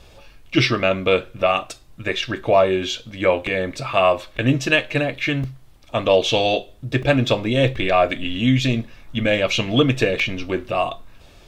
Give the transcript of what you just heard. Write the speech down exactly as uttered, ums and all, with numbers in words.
Just remember that this requires your game to have an internet connection, and also, dependent on the A P I that you're using, you may have some limitations with that.